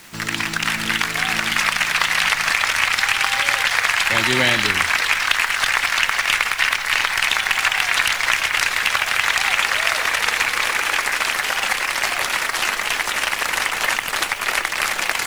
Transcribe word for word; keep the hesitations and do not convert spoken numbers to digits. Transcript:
Thank you, Andy.